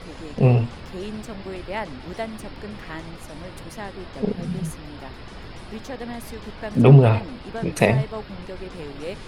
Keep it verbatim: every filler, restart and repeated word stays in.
대기에게 음. 개인정보에 대한 무단 접근 가능성을 조사하고 있다고 발표했습니다. 리처드 마스 국방장관은 이번 사이버 공격의 배후에